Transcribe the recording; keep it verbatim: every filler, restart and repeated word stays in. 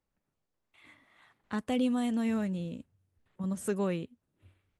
当たり前のようにものすごい